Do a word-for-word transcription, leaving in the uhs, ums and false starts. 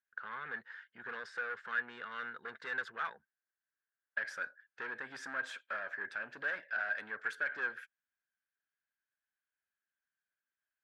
com, and you can also find me on LinkedIn as well. Excellent. David, thank you so much uh, for your time today uh, and your perspective